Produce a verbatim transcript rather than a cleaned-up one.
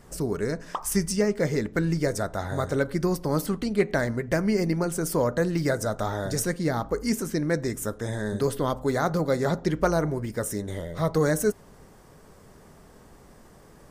और सीजीआई का हेल्प लिया जाता है। मतलब कि दोस्तों शूटिंग के टाइम में डमी एनिमल से शॉट लिया जाता है, जैसे कि आप इस सीन में देख सकते हैं। दोस्तों आपको याद होगा यह ट्रिपल आर मूवी का सीन है। हाँ तो ऐसे